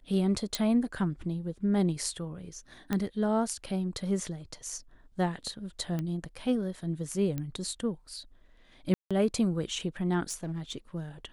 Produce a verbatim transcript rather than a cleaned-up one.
He entertained the company with many stories, and at last came to his latest, that of turning the caliph and vizier into storks, in relating which he pronounced the magic word.